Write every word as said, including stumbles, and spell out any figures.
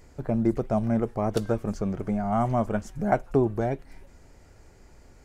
கண்டிப்பாக தம்ப்நெயில பார்த்துட்டு தான் ஃப்ரெண்ட்ஸ் வந்திருப்பீங்க. ஆமாம் ஃப்ரெண்ட்ஸ், பேக் டு பேக்